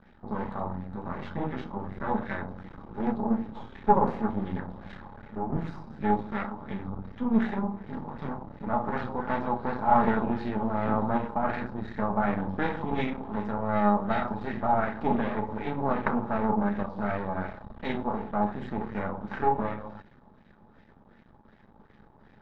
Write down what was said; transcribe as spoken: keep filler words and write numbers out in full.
door economie, door waarschijnlijk over veiligheid rondom sportformulier. Behoeft deelt graag op enige toegang in het hotel. Nou, voor deze wordt ook best aardig. Er is hier een medevaardigheidsrisico bij een persformulier. Met een later zichtbare kinderen over de inwoner kunnen gaan op het moment dat zij even bij het toezicht op de grond